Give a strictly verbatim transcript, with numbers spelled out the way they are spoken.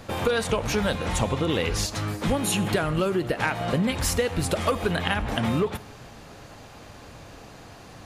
First option at the top of the list. Once you've downloaded the app, the next step is to open the app and look